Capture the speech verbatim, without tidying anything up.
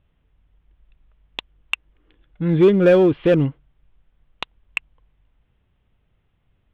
Nzwing leo senu